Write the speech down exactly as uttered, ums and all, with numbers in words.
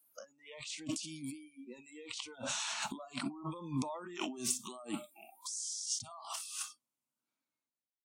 and the extra T V and the extra, like, we're bombarded with, like, stuff.